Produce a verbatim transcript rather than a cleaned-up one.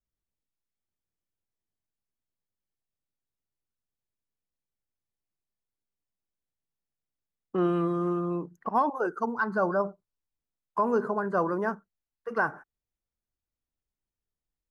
Ừm, có người không ăn dầu đâu, có người không ăn dầu đâu nhá. Tức là